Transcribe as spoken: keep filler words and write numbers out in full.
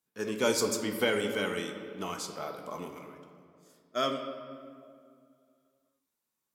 And he goes on to be very, very nice about it, but I'm not going to read it. Um,